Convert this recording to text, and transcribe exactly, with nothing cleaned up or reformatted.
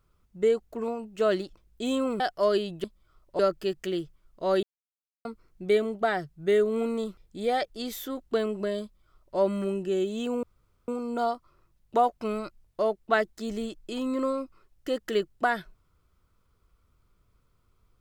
bekrun joli iun oi okekle oi bemgba bewuni ye isu kpengben omunge iun no kpokun okpakili iyun keklekpa.